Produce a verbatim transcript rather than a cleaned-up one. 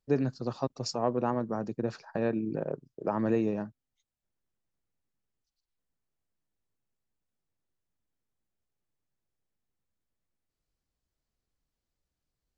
قادر إنك تتخطى صعاب العمل بعد كده في الحياة ال- العملية يعني.